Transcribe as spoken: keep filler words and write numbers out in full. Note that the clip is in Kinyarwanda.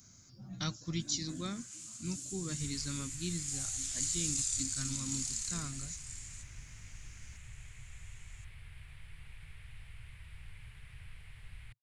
akurikizwa no kubahiriza amabwiriza agenga ipiganwa mu gutanga